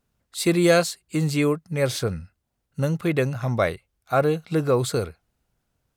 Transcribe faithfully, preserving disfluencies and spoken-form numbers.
serious injured नेर्सोन नों फैदों हामबाय आरो लोगोआव सोर